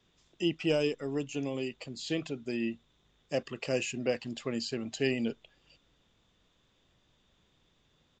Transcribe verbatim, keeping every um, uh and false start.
E P A originally consented the application back in twenty seventeen. It